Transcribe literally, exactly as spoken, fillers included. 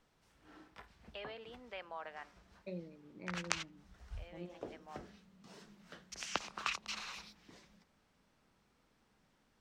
Evelyn de Morgan. Evelyn, Evelyn. Evelyn de Morgan.